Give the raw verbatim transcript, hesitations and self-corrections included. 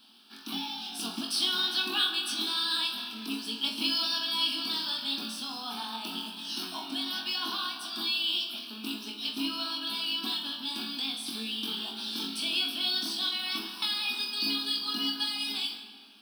So put your arms around me tonight. The music lift you up like you've never been so high. Open up your heart to me. The music lift you up like you've never been this free. Till you feel the sunrise. The music will be back.